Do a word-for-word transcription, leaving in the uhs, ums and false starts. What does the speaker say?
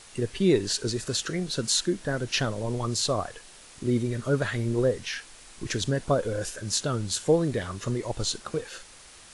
It appears as if the streams had scooped out a channel on one side, leaving an overhanging ledge, which was met by earth and stones falling down from the opposite cliff.